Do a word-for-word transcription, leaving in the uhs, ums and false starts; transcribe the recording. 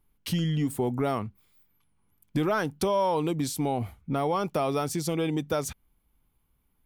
kill you for ground. The ranch tall no be small, na one thousand six hundred meters